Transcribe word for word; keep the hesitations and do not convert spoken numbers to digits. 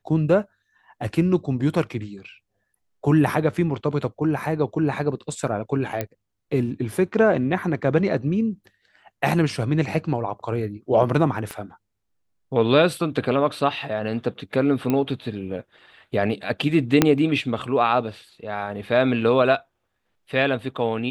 الكون ده اكنه كمبيوتر كبير، كل حاجه فيه مرتبطه بكل حاجه، وكل حاجه بتاثر على كل حاجه. ال- الفكره ان احنا كبني ادمين احنا مش فاهمين الحكمه والعبقريه دي، وعمرنا ما هنفهمها. والله يا اسطى انت كلامك صح، يعني انت بتتكلم في نقطة ال... يعني اكيد الدنيا دي مش مخلوقة عبث، يعني فاهم اللي هو لا، فعلا في قوانين